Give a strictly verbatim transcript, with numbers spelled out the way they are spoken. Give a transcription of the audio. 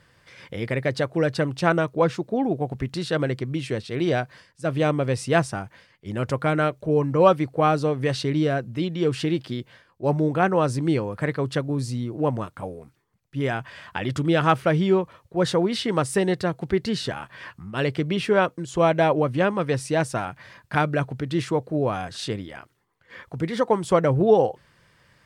E, katika chakula cha mchana kuwashukuru kwa kupitisha marekebisho ya sheria za vyama vya siasa inayotokana kuondoa vikwazo vya sheria dhidi ya ushiriki wa muungano wa Azimio katika uchaguzi wa mwaka huu. Pia alitumia hafla hiyo kuwashawishi maseneta kupitisha marekebisho ya mswada wa vyama vya siasa kabla kupitishwa kuwa sheria. Kupitishwa kwa mswada huo